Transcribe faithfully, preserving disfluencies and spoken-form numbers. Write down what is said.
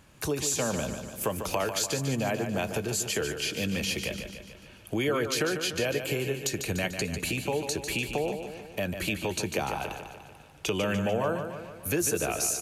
Click sermon from Clarkston United Methodist Church in Michigan. We are a church dedicated to connecting people to people and people to God. To learn more, visit us